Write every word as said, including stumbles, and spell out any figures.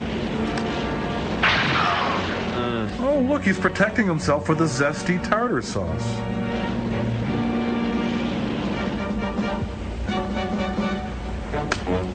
Uh. Oh, look, he's protecting himself with the zesty tartar sauce.